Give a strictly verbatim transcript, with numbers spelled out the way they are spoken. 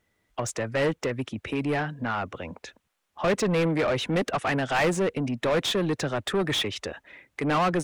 aus der Welt der Wikipedia nahebringt. Heute nehmen wir euch mit auf eine Reise in die deutsche Literaturgeschichte, genauer gesagt